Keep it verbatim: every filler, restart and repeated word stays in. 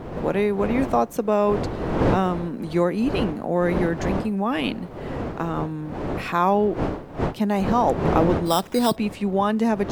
What are what are your thoughts about um, your eating or your drinking wine? Um, how can I help? I would love to help you if you want to have a